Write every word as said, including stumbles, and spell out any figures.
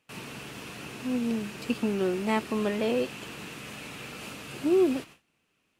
Hmm, taking a nap on my leg. Ooh.